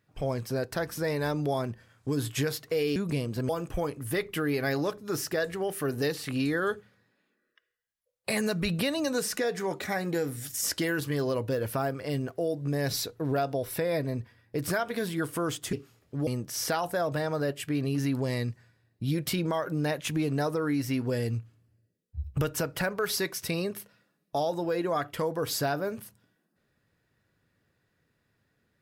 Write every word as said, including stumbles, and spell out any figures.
points, and that Texas A and M one was just a two games and one point victory. And I looked at the schedule for this year, and the beginning of the schedule kind of scares me a little bit if I'm an Ole Miss Rebel fan. And it's not because of your first two. In South Alabama, that should be an easy win. U T Martin, that should be another easy win. But September sixteenth all the way to October seventh,